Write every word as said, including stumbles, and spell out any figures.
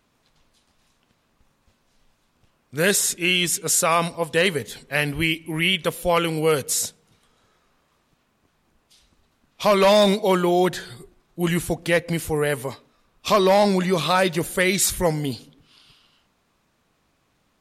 This is a Psalm of David, and we read the following words. How long, O Lord, will you forget me forever? How long will you hide your face from me?